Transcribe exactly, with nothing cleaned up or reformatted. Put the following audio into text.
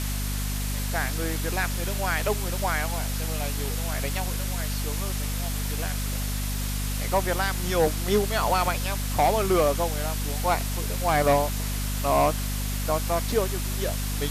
Cả người Việt Nam, người nước ngoài, đông người nước ngoài không ạ? Xem là nhiều nước ngoài đánh nhau với nước ngoài sướng hơn đánh nhau với Việt Nam. Cái con Việt Nam nhiều mưu mẹo ba mạnh nhá, khó mà lừa con Việt Nam xuống. Các bạn, người nước ngoài nó nó nó nó chưa nhiều kinh nghiệm. Mình